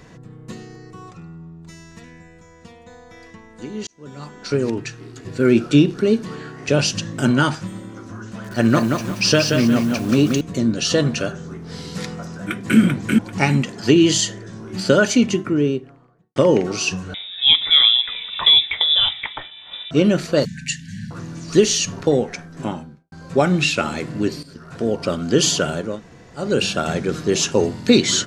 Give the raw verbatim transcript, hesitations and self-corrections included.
These were not drilled very deeply, just enough, and not, not certainly not to meet in the centre. And these thirty degree holes, in effect, this port on one side with the port on this side, on the other side of this whole piece.